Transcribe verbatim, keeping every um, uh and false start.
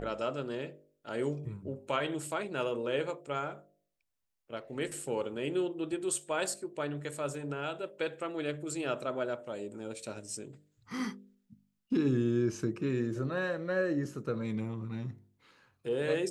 agradada, né? Aí o, o Sim. pai não faz nada, leva pra, pra comer fora, né? E no, no Dia dos Pais, que o pai não quer fazer nada, pede pra mulher cozinhar, trabalhar pra ele, né? Ela estava dizendo. Que isso, que isso. Não é, não é isso também, não, né? É